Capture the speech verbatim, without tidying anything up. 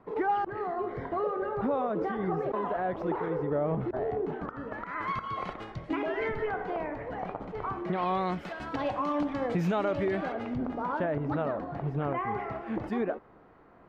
Go! Oh, no. Oh, jeez. That is actually crazy, bro. Now you're gonna be up there. Nuh-uh. My arm hurts. He's not up here. Chat, he's not up. He's not up here. Dude.